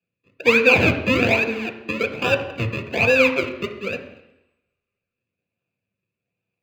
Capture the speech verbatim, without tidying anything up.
The result of similarity is the type of the bodily existence.